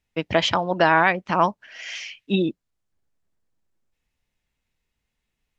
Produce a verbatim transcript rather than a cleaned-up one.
pra achar um lugar e tal. E